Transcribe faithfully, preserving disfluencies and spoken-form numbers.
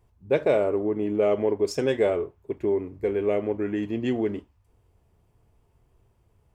Dakar woni laamorgo Sénégal ko toon galle laamorɗo leydi ndi woni